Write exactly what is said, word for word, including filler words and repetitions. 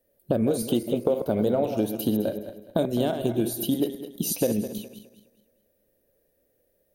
La mosquée comporte un mélange de style indien et de style islamique.